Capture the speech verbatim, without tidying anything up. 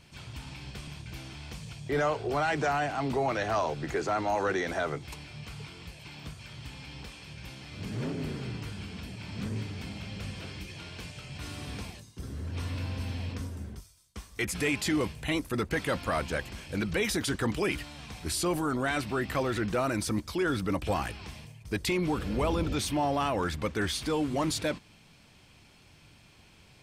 You know, when I die, I'm going to hell because I'm already in heaven. It's day two of paint for the pickup project, and the basics are complete. The silver and raspberry colors are done and some clear has been applied. The team worked well into the small hours, but there's still one step